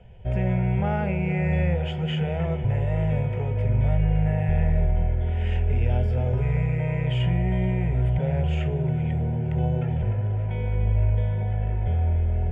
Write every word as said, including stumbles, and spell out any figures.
Ти маєш лише одне проти мене, я залишив першу любов.